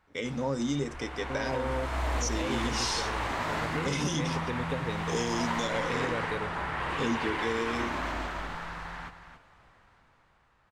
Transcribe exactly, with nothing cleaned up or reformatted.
Ey, no, dile, que qué tal. No, sí. Ey, ey, que mucha gente. Ey, no. Ey, yo quedé.